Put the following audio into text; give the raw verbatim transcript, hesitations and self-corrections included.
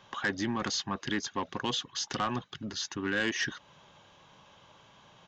необходимо рассмотреть вопрос о странах, предоставляющих